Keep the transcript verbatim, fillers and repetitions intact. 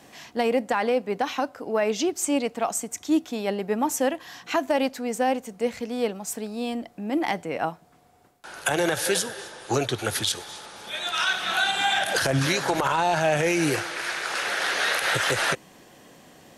ليرد عليه بضحك ويجيب سيرة رقصة كيكي يلي بمصر حذرت وزارة الداخلية المصريين من أدائها. أنا نفذه وأنتوا تنفذوه. خليكم معاها هي.